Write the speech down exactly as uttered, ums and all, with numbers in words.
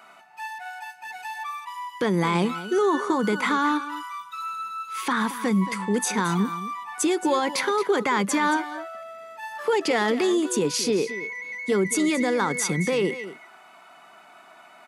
本来落后的他发愤图强，结果超过大家。或者另一解释，有经验的老前辈